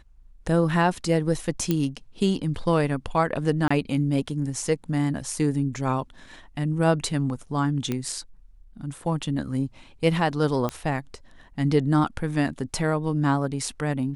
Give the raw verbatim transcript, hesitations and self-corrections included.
Though half dead with fatigue, he employed a part of the night in making the sick man a soothing draught, and rubbed him with lime juice. Unfortunately, it had little effect, and did not prevent the terrible malady spreading,